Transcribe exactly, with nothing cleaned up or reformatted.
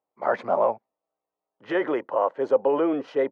Marshmallow? Jigglypuff is a balloon-shaped